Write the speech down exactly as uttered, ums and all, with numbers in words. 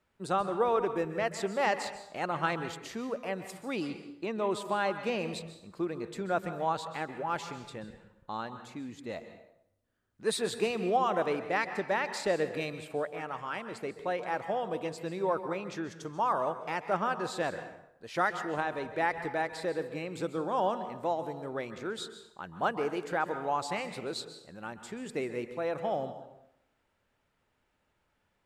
On the road have been Mets and Mets. Anaheim is two and three in those five games, including a two nothing loss at Washington on Tuesday. This is game one of a back-to-back set of games for Anaheim as they play at home against the New York Rangers tomorrow at the Honda Center. The Sharks will have a back-to-back set of games of their own involving the Rangers. On Monday, they travel to Los Angeles, and then on Tuesday, they play at home